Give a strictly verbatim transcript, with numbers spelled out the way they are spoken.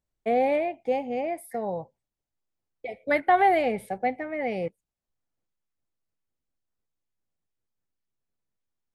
¿Eh? ¿Qué es eso? ¿Qué? Cuéntame de eso, cuéntame de eso.